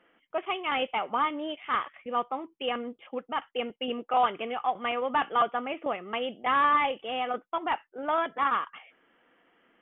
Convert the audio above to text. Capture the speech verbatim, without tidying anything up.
ก็ใช่ไงแต่ว่านี่ค่ะคือเราต้องเตรียมชุดแบบเตรียมธีมก่อนแกนึกออกไหมว่าแบบเราจะไม่สวยไม่ได้แกเราต้องแบบเลิศอ่ะ